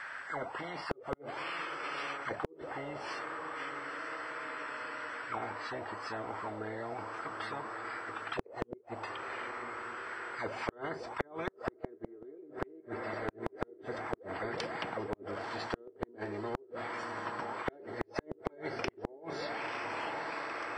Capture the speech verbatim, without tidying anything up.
a peace, a good peace. Don't think it's over male. At first, pellets, they can be really big with these animals. Just put them back. I won't disturb him anymore. Back in the same place he was.